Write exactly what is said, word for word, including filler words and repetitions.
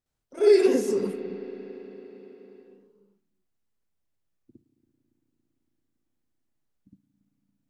Regresó.